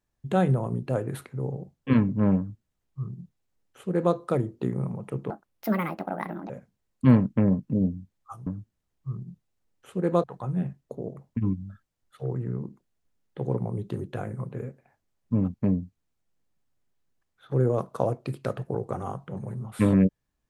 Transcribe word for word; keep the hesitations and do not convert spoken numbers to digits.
見たいのは見たいですけど、うんうん。うん、そればっかりっていうのもちょっとつまらないところがあるので、うんうんうん。あのうん、そればとかね、こう、うんそういうところも見てみたいので、うんうん。それは変わってきたところかなと思います。うん。